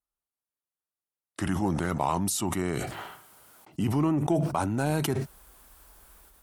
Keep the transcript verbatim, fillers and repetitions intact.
그리고 내 마음속에 이분은 꼭 만나야겠